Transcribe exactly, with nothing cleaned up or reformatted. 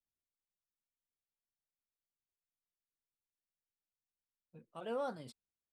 あれはね、